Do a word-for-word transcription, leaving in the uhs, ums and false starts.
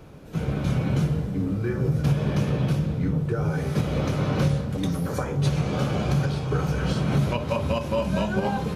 You live, you die, you fight as brothers.